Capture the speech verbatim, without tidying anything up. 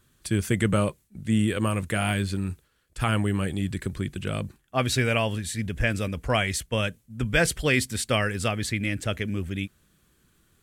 to think about the amount of guys and time we might need to complete the job. Obviously, that obviously depends on the price, but the best place to start is obviously Nantucket Moving